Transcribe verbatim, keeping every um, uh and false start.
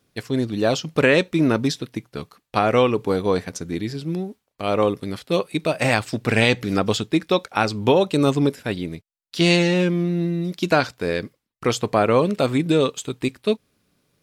Και αφού είναι η δουλειά σου, πρέπει να μπει στο TikTok. Παρόλο που εγώ είχα τις αντιρρήσεις μου, παρόλο που είναι αυτό, είπα, ε, αφού πρέπει να μπω στο TikTok, ας μπω και να δούμε τι θα γίνει. Και μ, κοιτάξτε, προς το παρόν τα βίντεο στο TikTok